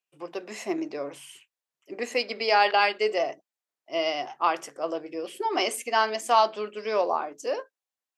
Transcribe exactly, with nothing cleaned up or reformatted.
Burada büfe mi diyoruz? Büfe gibi yerlerde de e, artık alabiliyorsun ama eskiden mesela durduruyorlardı.